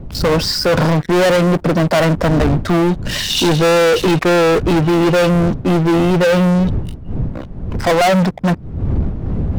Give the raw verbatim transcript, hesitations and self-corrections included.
So, so vi irem perguntarem também tu e de, e de, e de irem, e de irem falando como é